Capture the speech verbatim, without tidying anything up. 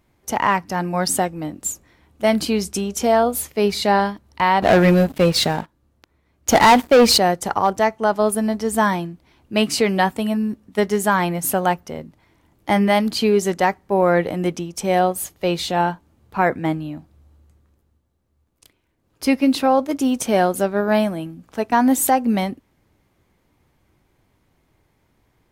to act on more segments. Then choose Details, Fascia, Add or Remove Fascia. To add fascia to all deck levels in a design, make sure nothing in the design is selected, and then choose a deck board in the Details, Fascia, Part menu. To control the details of a railing, click on the segment